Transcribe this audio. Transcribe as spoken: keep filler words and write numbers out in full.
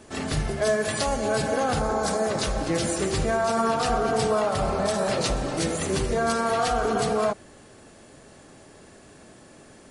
ऐसा लग रहा है जैसे प्यार हुआ है, जैसे प्यार हुआ।